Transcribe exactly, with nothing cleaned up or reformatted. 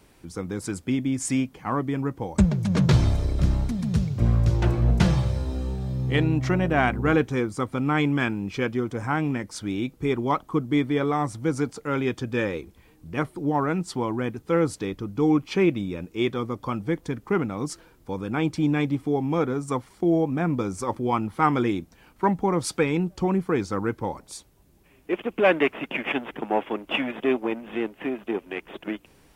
And this is B B C Caribbean Report. In Trinidad, relatives of the nine men scheduled to hang next week paid what could be their last visits earlier today. Death warrants were read Thursday to Dole Chady and eight other convicted criminals for the nineteen ninety-four murders of four members of one family. From Port of Spain, Tony Fraser reports. If the planned executions come off on Tuesday, Wednesday and Thursday of next week,